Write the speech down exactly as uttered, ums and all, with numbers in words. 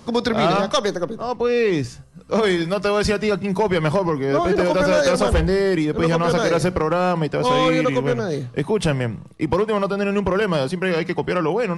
¿Cómo termina? Ah. Cópiate, cópiate. No, pues... Oye, no te voy a decir a ti a quién copia mejor, porque no, después te, no te, vas, te vas a ofender y después no ya no vas a querer hacer programa y te vas no, a ir. Yo no copio bueno. a nadie. Escúchame. Y por último, no tener ningún problema. Siempre hay que copiar a lo bueno.